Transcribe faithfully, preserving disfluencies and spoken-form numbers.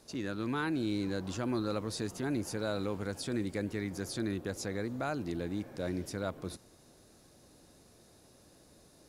Sì, da domani, da, diciamo dalla prossima settimana, inizierà l'operazione di cantierizzazione di Piazza Garibaldi. La ditta inizierà a